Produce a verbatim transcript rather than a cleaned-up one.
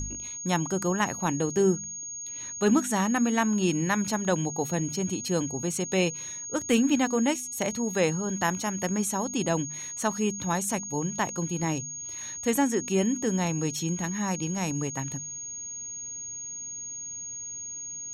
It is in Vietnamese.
nhằm cơ cấu lại khoản đầu tư. Với mức giá năm mươi lăm nghìn năm trăm đồng một cổ phần trên thị trường của vê xê pê, ước tính Vinaconex sẽ thu về hơn tám trăm tám mươi sáu tỷ đồng sau khi thoái sạch vốn tại công ty này. Thời gian dự kiến từ ngày mười chín tháng hai đến ngày mười tám tháng